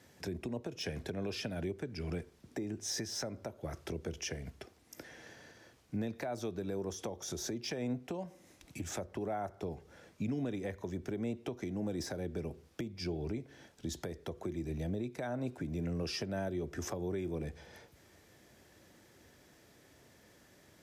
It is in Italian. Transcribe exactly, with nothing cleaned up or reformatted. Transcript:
trentuno per cento e nello scenario peggiore del sessantaquattro per cento. Nel caso dell'Eurostoxx seicento, il fatturato, i numeri, ecco vi premetto che i numeri sarebbero peggiori rispetto a quelli degli americani, quindi nello scenario più favorevole